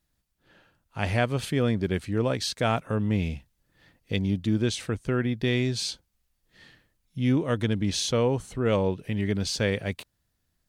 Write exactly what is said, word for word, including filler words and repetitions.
I have a feeling that if you're like Scott or me, and you do this for thirty days, you are going to be so thrilled, and you're going to say, I